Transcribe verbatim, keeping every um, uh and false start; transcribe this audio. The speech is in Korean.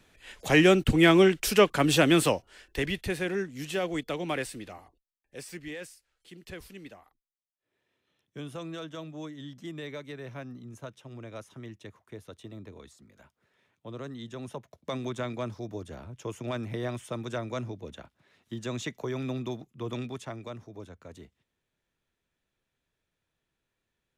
관련 동향을 추적 감시하면서 대비 태세를 유지하고 있다고 말했습니다. 에스비에스 김태훈입니다. 윤석열 정부 일기 내각에 대한 인사청문회가 삼 일째 국회에서 진행되고 있습니다. 오늘은 이종섭 국방부 장관 후보자, 조승환 해양수산부 장관 후보자, 이정식 고용노동부 장관 후보자까지